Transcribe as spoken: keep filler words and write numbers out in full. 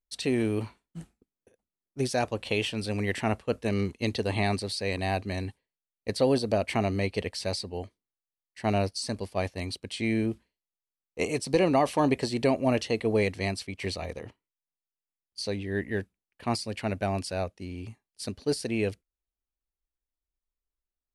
to these applications, and when you're trying to put them into the hands of, say, an admin, it's always about trying to make it accessible, trying to simplify things. But you, it's a bit of an art form because you don't want to take away advanced features either. So you're you're constantly trying to balance out the simplicity of